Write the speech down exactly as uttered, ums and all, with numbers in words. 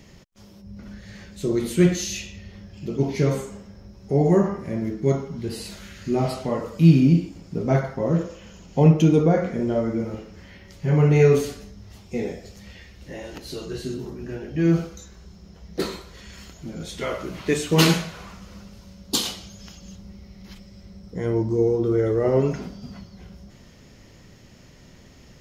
So we switch the bookshelf over and we put this last part E, the back part, onto the back, and now we're gonna hammer nails in it. And so this is what we're gonna do. I'm gonna start with this one, and we'll go all the way around.